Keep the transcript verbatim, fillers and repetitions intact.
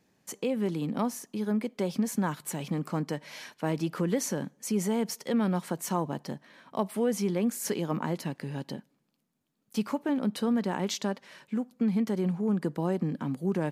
Evelyn aus ihrem Gedächtnis nachzeichnen konnte, weil die Kulisse sie selbst immer noch verzauberte, obwohl sie längst zu ihrem Alltag gehörte. Die Kuppeln und Türme der Altstadt lugten hinter den hohen Gebäuden am Rudolf